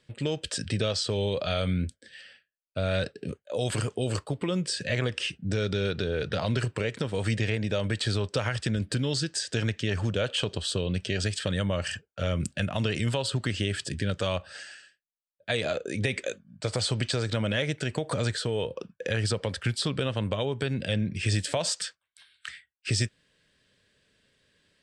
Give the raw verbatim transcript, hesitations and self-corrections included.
loopt, die dat zo um, uh, over, overkoepelend eigenlijk de, de, de, de andere projecten, of, of iedereen die daar een beetje zo te hard in een tunnel zit, er een keer goed uitshot of zo. Een keer zegt van, ja, maar um, en andere invalshoeken geeft. Ik denk dat dat... Ah ja, ik denk dat dat zo'n beetje als ik naar mijn eigen trek ook, als ik zo ergens op aan het knutselen ben of aan het bouwen ben en je zit vast, je zit